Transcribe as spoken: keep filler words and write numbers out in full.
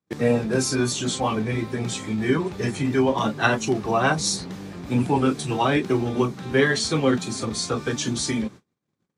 And this is just one of many things you can do. If you do it on actual glass and hold it to the light, it will look very similar to some stuff that you've seen